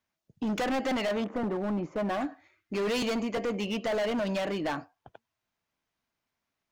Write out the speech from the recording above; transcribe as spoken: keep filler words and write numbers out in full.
Interneten erabiltzen dugun izena, geure identitate digitalaren oinarri da.